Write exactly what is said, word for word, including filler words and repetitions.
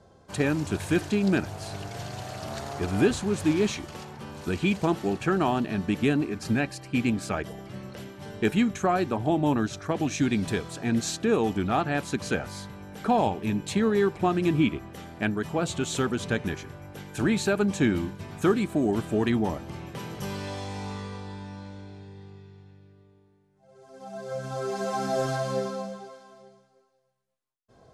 ten to fifteen minutes. If this was the issue, the heat pump will turn on and begin its next heating cycle. If you tried the homeowner's troubleshooting tips and still do not have success, call Interior Plumbing and Heating and request a service technician. three seven two, three four four one.